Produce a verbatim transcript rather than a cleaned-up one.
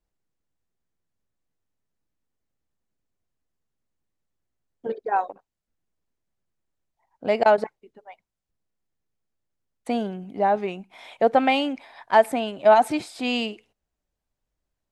Legal. Legal, já vi também. Sim, já vi. Eu também, assim, eu assisti.